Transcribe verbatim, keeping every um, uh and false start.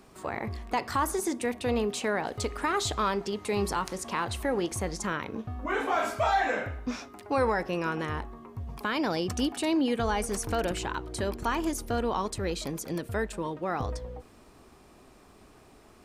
software that causes a drifter named Churro to crash on Deep Dream's office couch for weeks at a time. Where's my spider? We're working on that. Finally, Deep Dream utilizes Photoshop to apply his photo alterations in the virtual world.